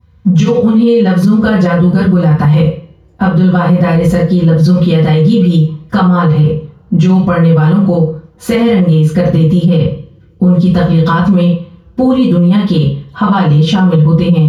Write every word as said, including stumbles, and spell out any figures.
جو انہیں لفظوں کا جادوگر بلاتا ہے۔ عبدالواحد آل سر کی لفظوں کی ادائیگی بھی کمال ہے جو پڑھنے والوں کو سحر انگیز کر دیتی ہے۔ ان کی تخلیقات میں پوری دنیا کے حوالے شامل ہوتے ہیں۔